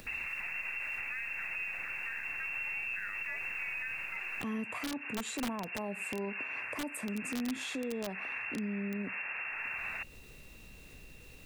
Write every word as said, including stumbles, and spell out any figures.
呃，他不是马尔代夫，他曾经是，嗯。